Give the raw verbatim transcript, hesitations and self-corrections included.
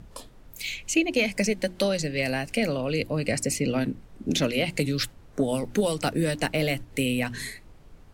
Siinäkin ehkä sitten toisen vielä, että kello oli oikeasti silloin, se oli ehkä just puol, puolta yötä elettiin ja